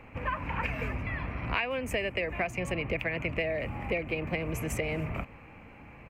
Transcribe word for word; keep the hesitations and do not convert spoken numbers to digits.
I wouldn't say that they were pressing us any different. I think their their game plan was the same.